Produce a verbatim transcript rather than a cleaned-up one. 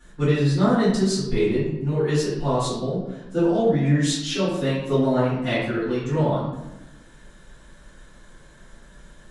But it is not anticipated, nor is it possible, that all readers shall think the line accurately drawn.